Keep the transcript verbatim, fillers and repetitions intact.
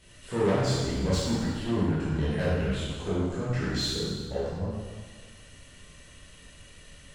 Veracity must be peculiar to the inhabitants of cold countries, said Altamont.